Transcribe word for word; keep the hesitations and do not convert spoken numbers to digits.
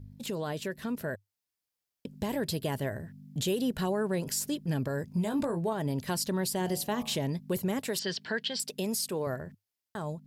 Visualize your comfort. Better together. J D Power ranks Sleep Number number one in customer satisfaction with mattresses purchased in-store. Now,